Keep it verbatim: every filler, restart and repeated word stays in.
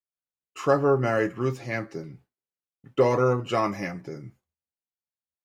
Trevor married Ruth Hampton, daughter of John Hampden.